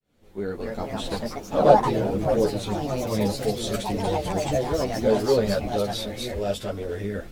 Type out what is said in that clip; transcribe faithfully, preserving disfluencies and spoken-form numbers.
we were able to accomplish things. How about the uh, importance of playing a full sixty minutes? You guys really hadn't done since the last time you were here.